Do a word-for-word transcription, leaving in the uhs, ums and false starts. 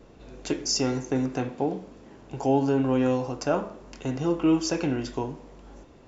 Chek Sian Tng Temple Golden Royal Hotel and Hillgrove Secondary School